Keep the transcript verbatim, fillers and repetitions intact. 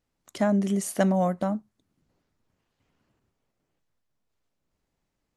Kendi listeme oradan.